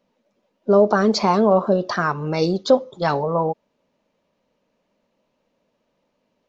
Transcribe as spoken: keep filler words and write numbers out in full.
老闆請我去潭尾竹油路